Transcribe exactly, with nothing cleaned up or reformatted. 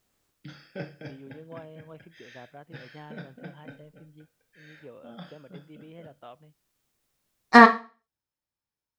Ví dụ như ngoài ngoài phim chiếu rạp ra thì ở nhà thì bạn thường hay xem phim gì? Như kiểu ờ, xem ở trên tivi hay laptop này? À